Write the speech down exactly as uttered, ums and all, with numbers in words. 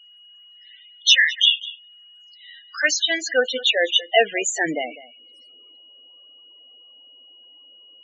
Church. Christians go to church every Sunday.